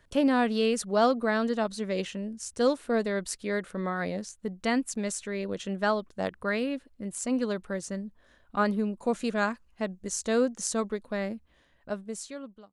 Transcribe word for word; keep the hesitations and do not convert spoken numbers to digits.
Thénardier's well-grounded observation still further obscured for Marius the dense mystery which enveloped that grave and singular person on whom Courfeyrac had bestowed the sobriquet of Monsieur Leblanc.